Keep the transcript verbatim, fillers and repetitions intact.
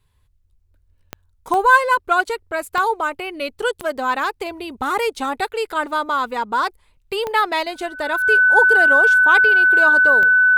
ખોવાયેલા project પ્રસ્તાવ માટે નેતૃત્વ દ્વારા તેમની ભારે ઝાટકણી કાઢવામાં આવ્યા બાદ ટીમના મેનેજર તરફથી ઉગ્ર રોષ ફાટી નીકળ્યો હતો.